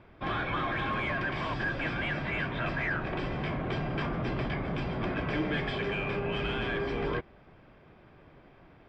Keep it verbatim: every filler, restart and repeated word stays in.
Five miles, so yeah, them hawks is getting intense up here. New Mexico on I four.